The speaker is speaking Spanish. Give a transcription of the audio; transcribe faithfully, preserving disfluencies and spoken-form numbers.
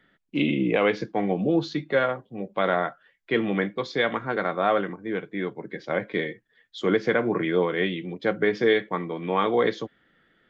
y a veces pongo música como para que el momento sea más agradable, más divertido, porque sabes que suele ser aburridor, ¿eh? Y muchas veces cuando no hago eso,